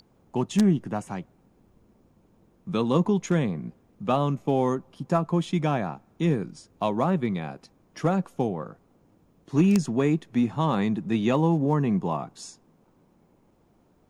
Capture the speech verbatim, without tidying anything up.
ご注意ください。The local train bound for Kitakoshigaya is arriving at track four. Please wait behind the yellow warning blocks.